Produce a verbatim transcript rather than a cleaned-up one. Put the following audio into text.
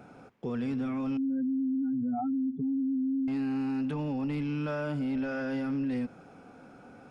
قل ادعوا الذين زعمتم من دون الله لا يملك